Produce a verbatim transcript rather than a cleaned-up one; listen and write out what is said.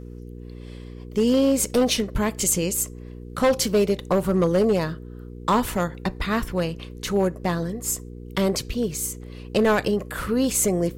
These ancient practices, cultivated over millennia, offer a pathway toward balance and peace in our increasingly